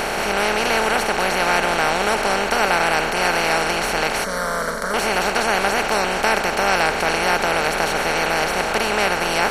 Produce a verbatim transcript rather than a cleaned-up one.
diecinueve mil euros te puedes llevar una uno con toda la garantía de Audi Selección Plus, y nosotros, además de contarte toda la actualidad, todo lo que está sucediendo desde el primer día,